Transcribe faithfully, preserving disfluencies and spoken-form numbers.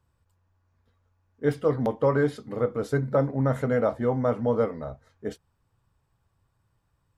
Estos motores representan una generación más moderna.